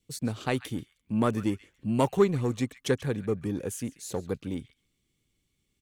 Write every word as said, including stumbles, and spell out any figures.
ꯅ ꯍꯥꯏꯈꯤ ꯃꯗꯨꯗꯤ ꯃꯈꯣꯏꯅ ꯍꯧꯖꯤꯛ ꯆꯠꯊꯔꯤꯕ ꯕꯤꯜ ꯑꯁꯤ ꯁꯧꯒꯠꯂꯤ꯫